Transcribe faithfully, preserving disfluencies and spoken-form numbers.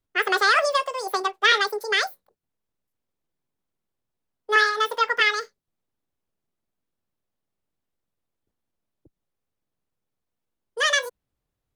Nossa, mas já é horrível tudo isso. Ainda ah, vai sentir mais? Não é, não se preocupar, né? Não é nada.